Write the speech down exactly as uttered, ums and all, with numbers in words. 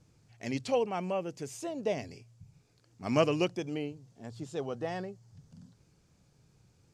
And he told my mother to send Danny. My mother looked at me, and she said, well, Danny,